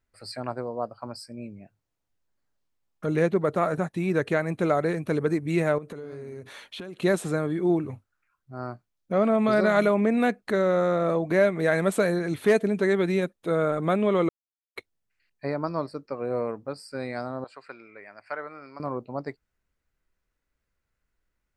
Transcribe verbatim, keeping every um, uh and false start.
فالصيانة هتبقى بعد خمس سنين يعني. اللي هي تبقى تع- تحت ايدك، يعني انت اللي عارف، انت اللي بادئ بيها، وانت اللي شايل كياسه زي ما بيقولوا. اه لو انا ما بالظبط. انا لو منك آه، وجام يعني مثلا الفيات اللي انت جايبها ديت آه، مانوال ولا؟ هي مانوال ست غيار بس، يعني انا بشوف ال... يعني الفرق بين المانوال والاوتوماتيك